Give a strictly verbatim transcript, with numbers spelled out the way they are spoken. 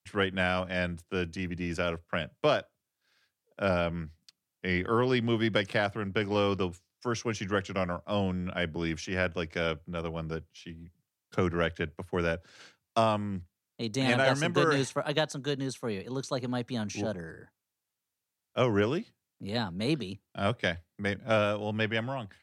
right now, and the D V D's out of print. But um, a early movie by Catherine Bigelow, the first one she directed on her own, I believe. She had like a, another one that she co-directed before that. Um, hey Dan, I got I remember, some good news for I got some good news for you. It looks like it might be on Shudder. Oh, really? Yeah, maybe. Okay. Maybe, uh, well, maybe I'm wrong.